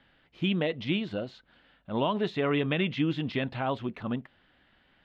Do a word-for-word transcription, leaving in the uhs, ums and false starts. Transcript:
He met Jesus, and along this area many Jews and Gentiles would come in.